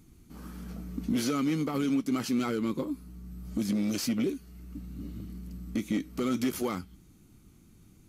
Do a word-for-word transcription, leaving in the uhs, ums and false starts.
Mes amis, je ne peux pas monter machine avec encore. Je dis, je suis ciblé. Et que pendant deux fois,